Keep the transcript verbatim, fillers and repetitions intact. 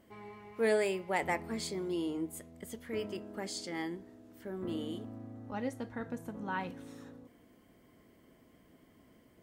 really what that question means. It's a pretty deep question for me. What is the purpose of life?